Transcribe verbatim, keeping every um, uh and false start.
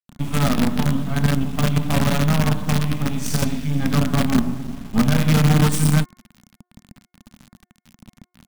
وقل على الخلق ولا نرى الطريق للسالكين دربه وهديه وسنته